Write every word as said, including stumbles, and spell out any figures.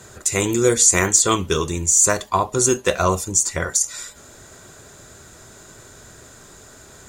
Rectangular sandstone building set opposite the Elephants Terrace.